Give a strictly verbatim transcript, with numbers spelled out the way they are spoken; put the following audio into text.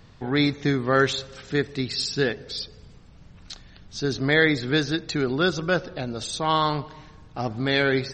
Read through verse fifty-six. It says, Mary's visit to Elizabeth and the song of Mary